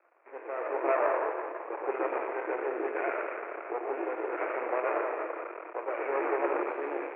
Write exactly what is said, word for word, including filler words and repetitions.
محدثاتها وكل محدثة بدعة وكل بدعة ضلالة وبعد أيها المسلمون